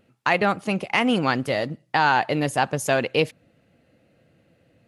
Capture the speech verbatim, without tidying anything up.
I don't think anyone did uh, in this episode. If